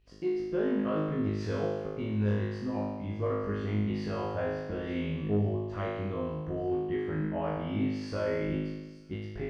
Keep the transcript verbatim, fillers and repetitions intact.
It's being open yourself in that it's not, you've got to present yourself as being or taking on board different ideas. So it's, it's